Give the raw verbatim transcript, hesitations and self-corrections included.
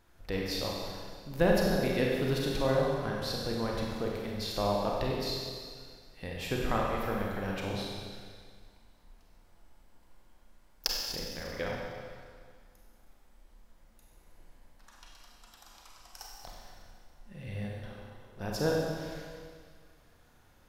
updates. So that's going to be it for this tutorial. I'm simply going to click Install Updates. It should prompt me for my credentials. Let's see, there we go. And that's it.